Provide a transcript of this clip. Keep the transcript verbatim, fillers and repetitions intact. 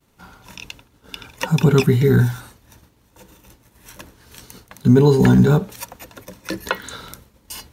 How about over here? The middle's lined up.